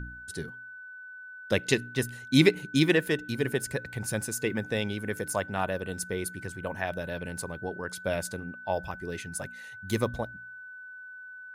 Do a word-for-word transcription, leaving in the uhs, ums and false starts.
do. Like just, just even even if it even if it's a consensus statement thing, even if it's like not evidence based because we don't have that evidence on like what works best in all populations, like give a plan.